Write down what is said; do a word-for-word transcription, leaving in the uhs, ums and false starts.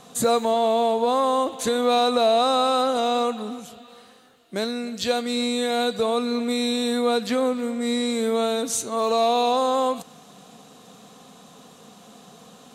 السماوات والأرض من جميع ظلمي وجرمي وإسرافي